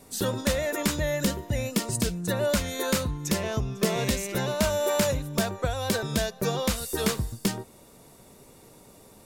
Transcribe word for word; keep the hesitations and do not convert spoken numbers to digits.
So many, many things to tell you. Tell me. For this love